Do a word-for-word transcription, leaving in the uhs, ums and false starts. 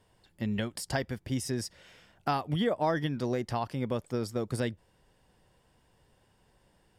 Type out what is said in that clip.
and notes type of pieces. Uh, we are going to delay talking about those, though, because I